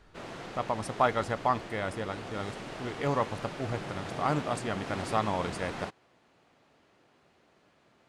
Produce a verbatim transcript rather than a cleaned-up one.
tapaamassa paikallisia pankkeja ja siellä, siellä tuli Euroopasta puhetta, koska ainut asia, mitä ne sanoi, oli se, että